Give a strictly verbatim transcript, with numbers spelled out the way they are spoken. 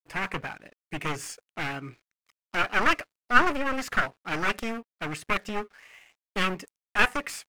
talk about it, because um, I, I like all of you on this call. I like you. I respect you. And ethics